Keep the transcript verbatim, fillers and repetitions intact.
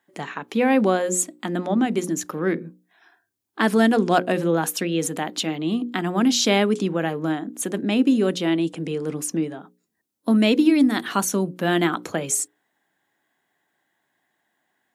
the happier I was and the more my business grew. I've learned a lot over the last three years of that journey, and I want to share with you what I learned so that maybe your journey can be a little smoother. Or maybe you're in that hustle burnout place.